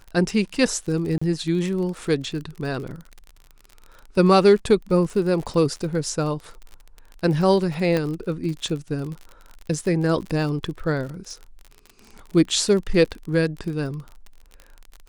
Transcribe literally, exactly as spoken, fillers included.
and he kissed them in his usual frigid manner. The mother took both of them close to herself and held a hand of each of them as they knelt down to prayers, which Sir Pitt read to them.